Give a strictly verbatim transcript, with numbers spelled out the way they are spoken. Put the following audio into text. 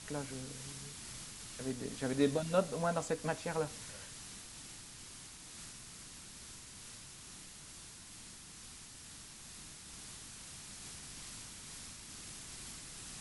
Là, je j'avais des, j'avais des bonnes notes au moins dans cette matière-là.